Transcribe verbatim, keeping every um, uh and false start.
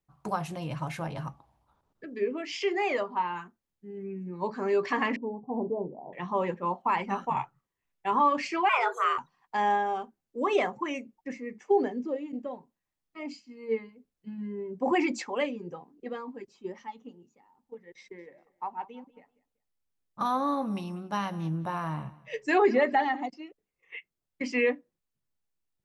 不管室内也好，室外也好。就比如说室内的话，嗯，我可能有看看书、看看电影，然后有时候画一下画儿。然后室外的话，呃，我也会就是出门做运动，但是嗯，不会是球类运动，一般会去 hiking 一下，或者是滑滑冰这样。哦，明白明白。所以我觉得咱俩还是就是